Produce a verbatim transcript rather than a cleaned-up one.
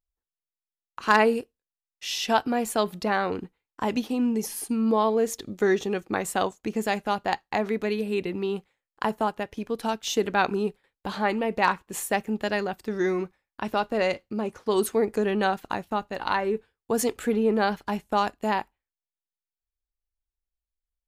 I shut myself down. I became the smallest version of myself because I thought that everybody hated me. I thought that people talked shit about me behind my back the second that I left the room. I thought that it, my clothes weren't good enough. I thought that I wasn't pretty enough. I thought that